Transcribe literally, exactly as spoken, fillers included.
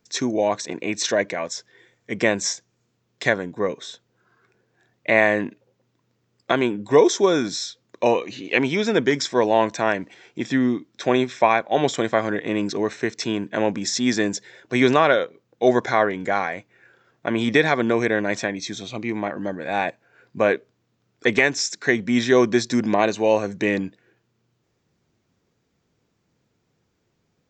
two walks, and eight strikeouts against Kevin Gross. And, I mean, Gross was, oh, he, I mean, he was in the bigs for a long time. He threw twenty-five, almost twenty-five hundred innings over fifteen M L B seasons, but he was not a overpowering guy. I mean, he did have a no-hitter in nineteen ninety-two, so some people might remember that. But against Craig Biggio, this dude might as well have been